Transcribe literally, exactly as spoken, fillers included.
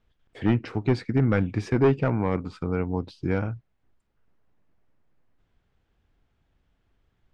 Fringe çok eski değil mi? Ben lisedeyken vardı sanırım o dizi ya.